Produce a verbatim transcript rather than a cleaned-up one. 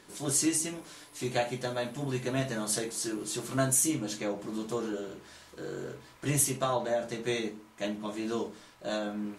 felicíssimo. Fica aqui também publicamente, eu não sei se, se o Fernando Simas, que é o produtor uh, uh, principal da R T P, quem me convidou, um,